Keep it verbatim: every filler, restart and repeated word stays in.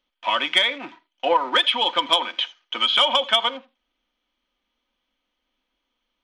Party game or ritual component to the Soho Coven?